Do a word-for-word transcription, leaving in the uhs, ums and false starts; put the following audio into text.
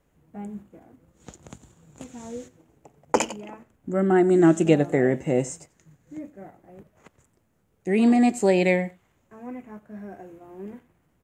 Yeah. Remind me not to get a therapist. You're a girl, right? Three minutes later. I want to talk to her alone.